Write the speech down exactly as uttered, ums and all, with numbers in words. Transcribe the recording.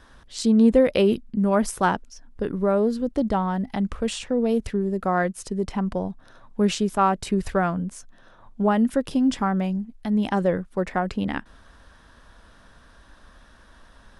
She neither ate nor slept, but rose with the dawn and pushed her way through the guards to the temple, where she saw two thrones, one for King Charming and the other for Troutina.